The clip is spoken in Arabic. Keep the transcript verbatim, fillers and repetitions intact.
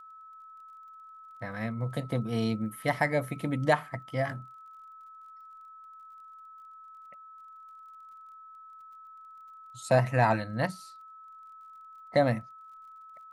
تمام، ممكن تبقي في حاجة فيكي بتضحك يعني. سهلة على الناس. تمام.